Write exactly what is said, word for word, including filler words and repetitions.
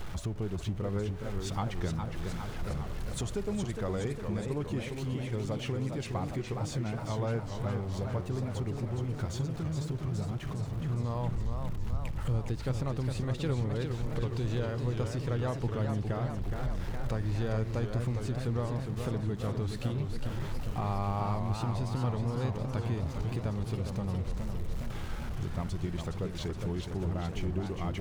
Nastoupili do přípravy s Ačkem. Co jste tomu říkali? Nebylo těžký začlenit je zpátky, to asi ne, ale zaplatili něco do klubové kasy za to, že nastoupili za Ačko? No, teďka se na to musíme ještě domluvit, protože Vojta si dělal pokladníka, takže tady tu funkci přebral Filip Gočátovský a musíme se s nima domluvit a taky, taky tam něco dostanou. Zeptám se tě, když takhle tři tvoji spoluhráči jdou do Ačka,